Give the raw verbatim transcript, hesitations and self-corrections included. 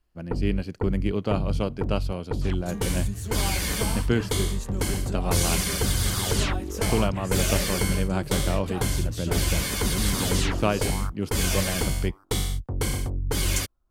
Niin siinä sitten kuitenkin Utah osoitti tasonsa sillä, että ne, ne pystyi tavallaan tulemaan vielä tasoihin. Meni vähäksi aikaa ohi siinä pelissä. Sai sen just niin koneensa pikku.